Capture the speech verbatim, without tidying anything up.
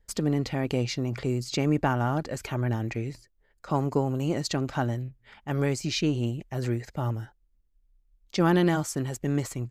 The cast of An Interrogation includes Jamie Ballard as Cameron Andrews, Colm Gormley as John Cullen, and Rosie Sheehy as Ruth Palmer. Joanna Nelson has been missing